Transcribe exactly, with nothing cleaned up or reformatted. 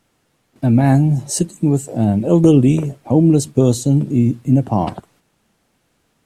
A man sitting with an elderly homeless person in a park.